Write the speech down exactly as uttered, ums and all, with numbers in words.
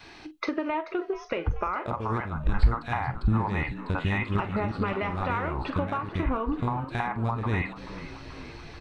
To the left of the spacebar. I press my left arrow to go back to home.